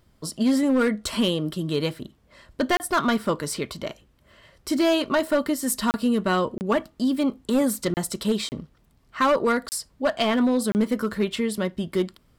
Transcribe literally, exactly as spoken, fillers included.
Using the word tame can get iffy, but that's not my focus here today. Today, my focus is talking about what even is domestication, how it works, what animals or mythical creatures might be good